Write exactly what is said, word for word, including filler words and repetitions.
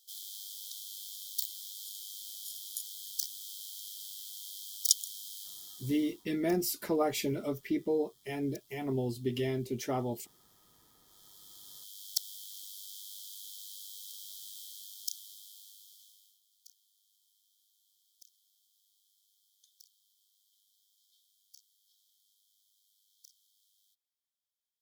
The immense collection of people and animals began to travel.